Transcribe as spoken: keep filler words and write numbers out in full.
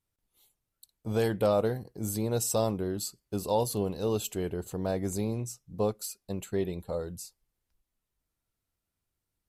Their daughter, Zena Saunders, is also an illustrator for magazines, books and trading cards.